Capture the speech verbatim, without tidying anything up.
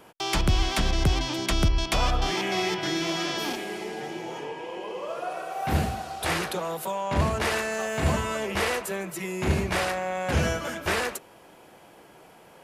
Davon jeden Tag